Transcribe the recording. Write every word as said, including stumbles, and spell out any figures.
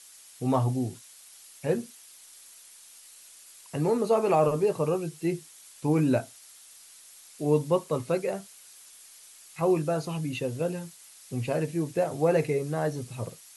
ومهجور. حلو. المهم صاحب العربية قررت ايه، تقول لا وتبطل فجأة. حاول بقى صاحبي يشغلها ومش عارف ايه وبتاع، ولا كأنها عايزة تتحرك.